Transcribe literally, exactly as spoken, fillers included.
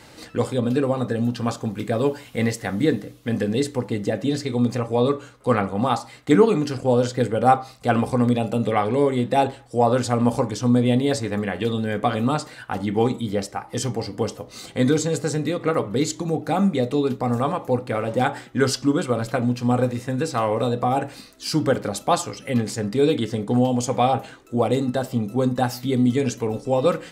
lógicamente lo van a tener mucho más complicado en este ambiente, ¿me entendéis? Porque ya tienes que convencer al jugador con algo más. Que luego hay muchos jugadores que es verdad que a lo mejor no miran tanto la gloria y tal, jugadores a lo mejor que son medianías y dicen, mira, yo donde me paguen más, allí voy y ya está. Eso por supuesto. Entonces en este sentido, claro, veis cómo cambia todo el panorama, porque ahora ya los clubes van a estar mucho más reticentes a la hora de pagar súper traspasos, en el sentido de que dicen, ¿cómo vamos a pagar cuarenta, cincuenta, cien millones por un jugador